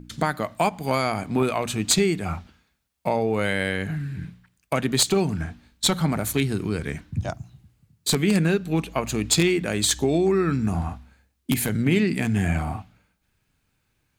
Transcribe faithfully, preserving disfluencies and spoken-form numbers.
bare gør oprør mod autoriteter og, øh, og det bestående, så kommer der frihed ud af det. Ja. Så vi har nedbrudt autoriteter i skolen og i familierne og